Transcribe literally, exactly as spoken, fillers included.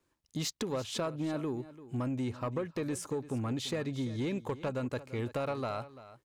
ಇಷ್ಟು ವರ್ಷ ಆದ್ಮ್ಯಾಲೂ ಮಂದಿ ಹಬಲ್ ಟೆಲಿಸ್ಕೋಪ್ ಮನುಷ್ಯರಿಗೆ ಏನ್ ಕೊಟ್ಟದಂತ ಕೇಳ್ತಾರಲ್ಲ,